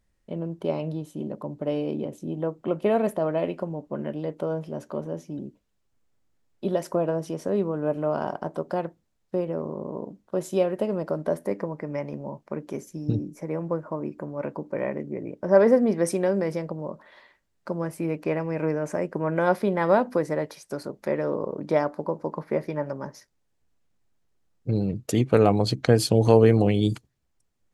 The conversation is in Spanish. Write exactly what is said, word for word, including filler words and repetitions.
en un tianguis y lo compré y así. Lo, lo quiero restaurar y como ponerle todas las cosas y, y las cuerdas y eso y volverlo a, a tocar. Pero pues sí, ahorita que me contaste como que me animó, porque sí sería un buen hobby como recuperar el violín. O sea, a veces mis vecinos me decían como, como así de que era muy ruidosa y como no afinaba, pues era chistoso, pero ya poco a poco fui afinando más. Mm, sí, pues la música es un hobby muy,